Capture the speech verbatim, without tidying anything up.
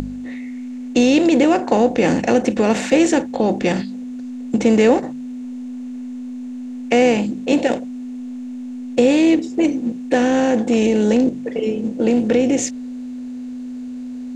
E me deu a cópia. Ela, tipo, ela fez a cópia. Entendeu? É, então, é verdade. Lembrei. Lembrei desse